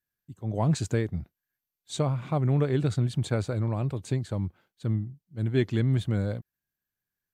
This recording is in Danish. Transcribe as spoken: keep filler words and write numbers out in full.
i konkurrencestaten, så har vi nogle, der er ældre, som ligesom tager sig af nogle andre ting, som, som man er ved at glemme, hvis man er